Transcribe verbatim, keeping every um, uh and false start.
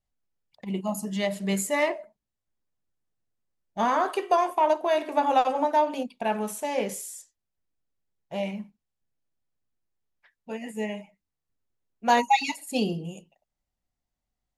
Ele gosta de F B C? Ah, que bom, fala com ele que vai rolar. Eu vou mandar o link para vocês. É, pois é. Mas aí, assim,